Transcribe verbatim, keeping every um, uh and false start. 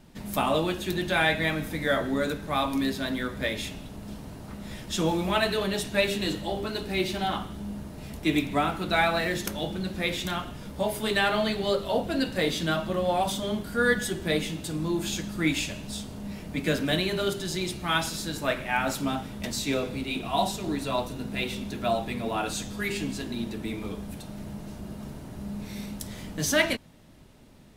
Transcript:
Follow it through the diagram and figure out where the problem is on your patient. So what we want to do in this patient is open the patient up. Giving bronchodilators to open the patient up. Hopefully not only will it open the patient up, but it will also encourage the patient to move secretions. Because many of those disease processes like asthma and C O P D also result in the patient developing a lot of secretions that need to be moved. The second